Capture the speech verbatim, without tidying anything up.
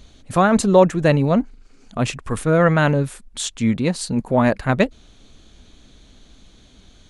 If I am to lodge with anyone, I should prefer a man of studious and quiet habit,